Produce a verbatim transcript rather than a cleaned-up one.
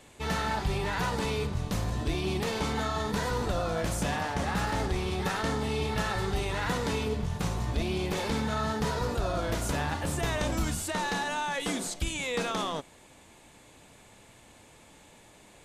I lean, I lean, leaning on the Lord's side. I lean, I lean, I lean, I lean, leaning on the Lord's side. I said, whose side are you skiing on?